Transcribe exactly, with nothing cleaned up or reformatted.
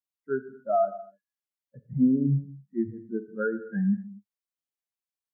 Church of God, attaining to this very thing.